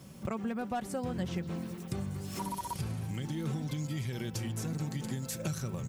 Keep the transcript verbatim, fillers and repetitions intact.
Probleme Barcelona-ში. Media Holding-ი ჰერეთი წარმოგიდგენთ ახალ